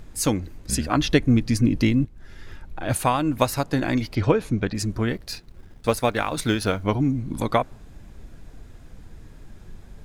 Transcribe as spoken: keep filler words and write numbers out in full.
sich mhm. anstecken mit diesen Ideen, erfahren, was hat denn eigentlich geholfen bei diesem Projekt? Was war der Auslöser? Warum gab